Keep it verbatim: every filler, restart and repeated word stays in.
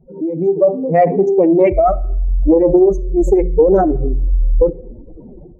यही वक्त है कुछ करने का मेरे दोस्त, इसे खोना नहीं। और